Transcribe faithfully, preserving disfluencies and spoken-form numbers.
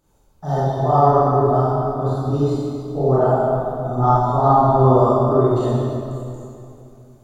At Warrawoona was the east border of Matswanganui region.